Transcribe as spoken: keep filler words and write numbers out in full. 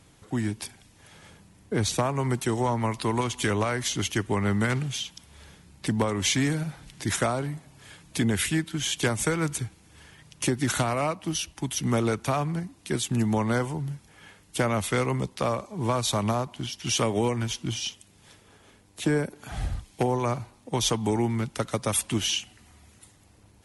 Ακούγεται. Αισθάνομαι κι εγώ αμαρτωλός και ελάχιστος και πονεμένος την παρουσία, τη χάρη, την ευχή τους και αν θέλετε και τη χαρά τους που τους μελετάμε και τους μνημονεύουμε και αναφέρομαι τα βάσανά τους, τους αγώνες τους και όλα όσα μπορούμε τα κατά αυτούς.